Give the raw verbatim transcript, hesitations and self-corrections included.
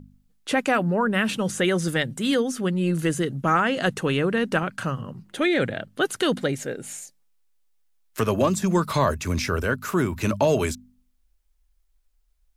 Check out more national sales event deals when you visit buy a toyota dot com. Toyota, let's go places. For the ones who work hard to ensure their crew can always